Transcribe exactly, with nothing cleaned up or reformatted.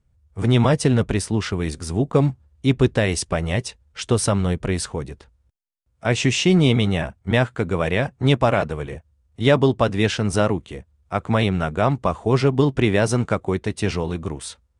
внимательно прислушиваясь к звукам и пытаясь понять, что со мной происходит. Ощущения меня, мягко говоря, не порадовали. Я был подвешен за руки, а к моим ногам, похоже, был привязан какой-то тяжелый груз.